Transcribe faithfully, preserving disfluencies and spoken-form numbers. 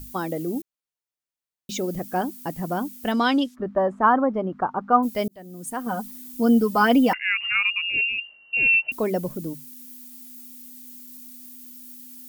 ಮಾಡಲು ಶೋಧಕ ಅಥವಾ ಪ್ರಮಾಣೀಕೃತ ಸಾರ್ವಜನಿಕ ಅಕೌಂಟೆಂಟ್ ಅನ್ನು ಸಹ ಒಂದು ಬಾರಿಯ ಕೊಳ್ಳಬಹುದು.